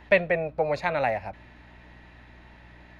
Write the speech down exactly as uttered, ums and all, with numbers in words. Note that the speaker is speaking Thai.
เป็นเป็นโปรโมชั่นอะไรอะครับ